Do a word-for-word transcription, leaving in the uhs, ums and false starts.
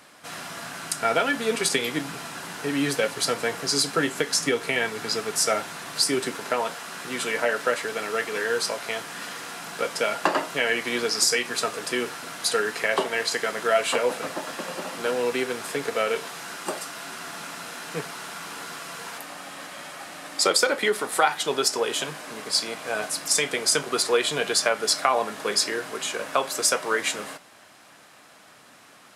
Uh, that might be interesting. You could maybe use that for something. This is a pretty thick steel can because of its uh, C O two propellant. Usually a higher pressure than a regular aerosol can. But uh, yeah, you could use it as a safe or something too. Store your cash in there, stick it on the garage shelf, and no one would even think about it. Hmm. So I've set up here for fractional distillation. You can see uh, it's the same thing as simple distillation. I just have this column in place here, which uh, helps the separation of